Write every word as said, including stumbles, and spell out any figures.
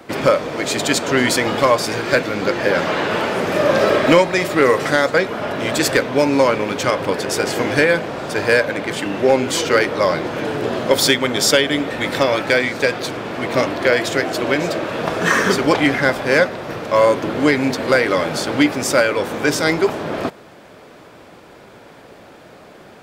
Perth, which is just cruising past the headland up here. Normally if we were a powerboat, you just get one line on the chart plot. It says from here to here, and it gives you one straight line. Obviously when you're sailing, we can't go dead, we can't go straight to the wind. So what you have here are the wind ley lines. So we can sail off of this angle,